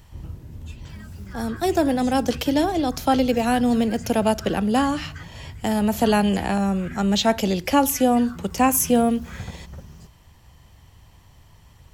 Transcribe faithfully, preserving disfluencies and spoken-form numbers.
أيضا من أمراض الكلى الأطفال اللي بيعانوا من اضطرابات بالأملاح، مثلا مشاكل الكالسيوم، بوتاسيوم،